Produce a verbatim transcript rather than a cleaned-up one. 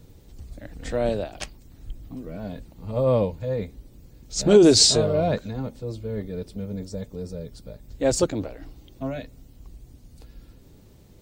There, try that. All right. Oh, hey. Smooth as silk. All right. Now it feels very good. It's moving exactly as I expect. Yeah, it's looking better. All right.